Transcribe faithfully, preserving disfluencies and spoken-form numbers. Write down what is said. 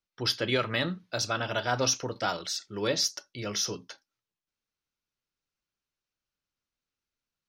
Posteriorment es van agregar dos portals, l'oest i el sud.